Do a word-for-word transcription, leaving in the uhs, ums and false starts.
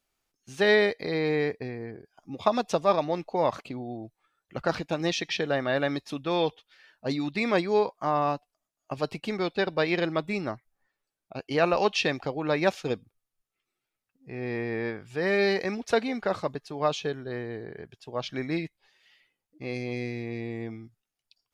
זה, אה, אה, מוחמד צבר המון כוח, כי הוא לקח את הנשק שלהם, היה להם מצודות, היהודים היו הוותיקים ביותר בעיר אל-מדינה, היה לה עוד שם, קראו לה ית'רב, אה, והם מוצגים ככה בצורה, של, אה, בצורה שלילית, אה,